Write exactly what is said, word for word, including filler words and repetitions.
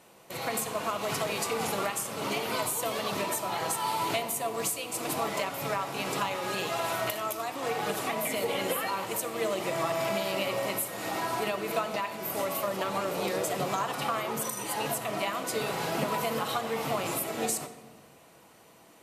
Princeton will probably tell you too, is the rest of the league has so many good swimmers. And so we're seeing so much more depth throughout the entire league. And our rivalry with Princeton is, uh, it's a really good one. I mean, it, it's, you know, we've gone back and forth for a number of years, and a lot of times these meets come down to, you know, within a hundred points.